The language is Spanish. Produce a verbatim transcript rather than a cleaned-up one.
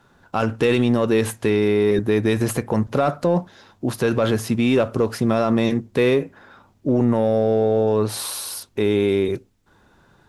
Al término de este, de, de- de este contrato, usted va a recibir aproximadamente unos, eh,